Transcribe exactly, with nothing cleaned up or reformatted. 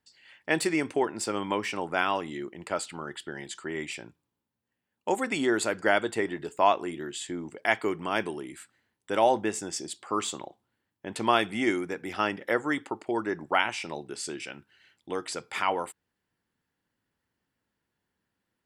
and to the importance of emotional value in customer experience creation. Over the years, I've gravitated to thought leaders who've echoed my belief that all business is personal, and to my view that behind every purported rational decision lurks a powerful